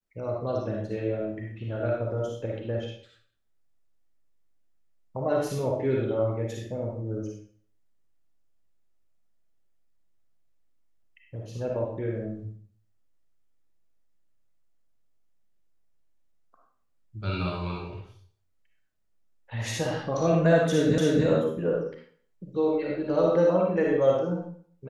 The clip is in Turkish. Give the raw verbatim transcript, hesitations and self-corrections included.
Yapmaz bence yani bir finale kadar bekler. Ama hepsini okuyordur ha. Gerçekten okuyordur. Hepsine bakıyor yani. Ben de anlamadım onu. İşte bakalım ne yapacağız diyor. Biraz zor geldi. Daha ödev hangileri vardı?